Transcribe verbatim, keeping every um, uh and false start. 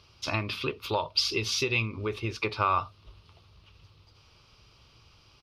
and flip-flops is sitting with his guitar.